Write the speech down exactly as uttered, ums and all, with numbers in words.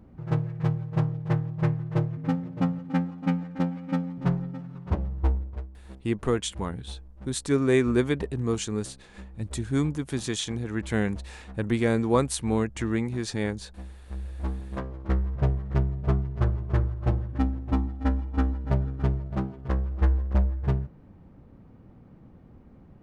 He approached Marius, who still lay livid and motionless, and to whom the physician had returned, and began once more to wring his hands.